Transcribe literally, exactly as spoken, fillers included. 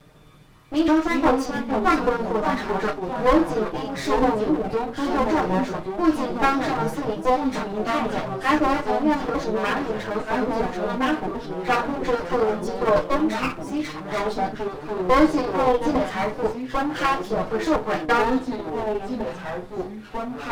明朝三国期，万国所在朝政，有景帝侍奉武宗，都叫赵元帅，不仅当上了司礼监掌名太监，还和冯渊和属马鼎臣而组成了八股廷，掌控着各个机构东厂、西厂的事情。有景为积累财富，官开铁会受贿，有景为积累财富，官开。